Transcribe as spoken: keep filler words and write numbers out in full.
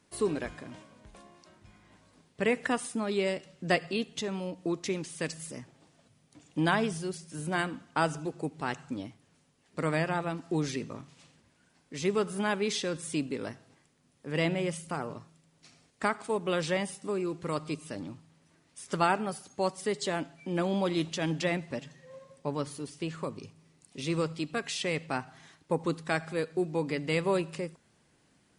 Sumraka. Prekasno je da ičemu učim srce. Naizust znam azbuku patnje. Proveravam uživo. Život zna više od Sibile. Vreme je stalo. Kakvo blaženstvo i u proticanju. Stvarnost podsjeća na umoljičan džemper. Ovo su stihovi. Život ipak šepa, poput kakve uboge devojke